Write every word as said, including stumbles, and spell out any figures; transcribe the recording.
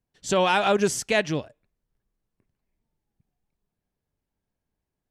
So I, I would just schedule it.